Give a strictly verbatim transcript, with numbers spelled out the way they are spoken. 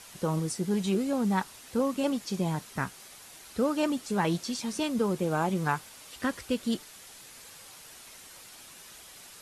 とを結ぶ重要な峠道であった。峠道は一車線道ではあるが、比較的